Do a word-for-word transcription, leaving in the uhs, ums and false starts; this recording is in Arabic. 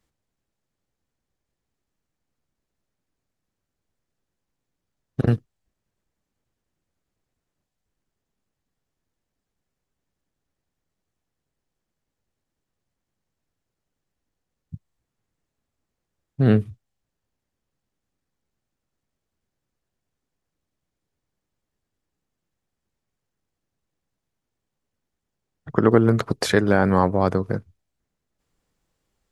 مم. مم. كل كل اللي انت كنت شايل يعني مع بعض وكده.